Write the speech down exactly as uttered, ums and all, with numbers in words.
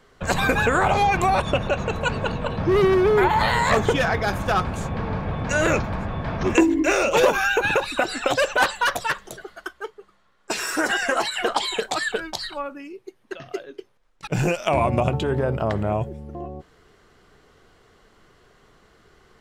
Run away, bud! Oh shit, I got stuck. That's funny. God. Oh, I'm the hunter again? Oh no.